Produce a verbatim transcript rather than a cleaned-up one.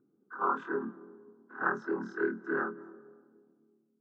Caution, passing safe depth.